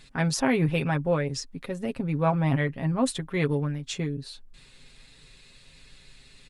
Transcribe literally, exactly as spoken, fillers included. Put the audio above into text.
I'm sorry you hate my boys, because they can be well-mannered and most agreeable when they choose.